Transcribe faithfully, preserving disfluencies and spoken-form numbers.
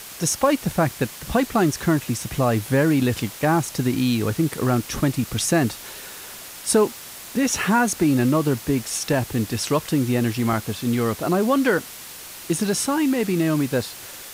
Despite the fact that the pipelines currently supply very little gas to the E U, I think around twenty percent. So this has been another big step in disrupting the energy market in Europe. And I wonder, is it a sign maybe, Naomi, that